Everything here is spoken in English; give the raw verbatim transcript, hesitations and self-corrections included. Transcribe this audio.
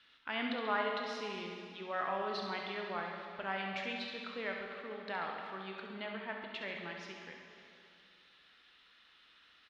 I am delighted to see you. You are always my dear wife, but I entreat you to clear up a cruel doubt, for you could never have betrayed my secret."